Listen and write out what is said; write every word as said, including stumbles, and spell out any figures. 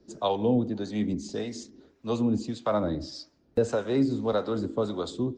ao longo de dois mil e vinte e seis nos municípios paranaenses. Dessa vez, os moradores de Foz do Iguaçu